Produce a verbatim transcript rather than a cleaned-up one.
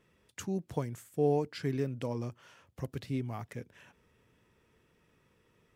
two point four trillion dollars property market.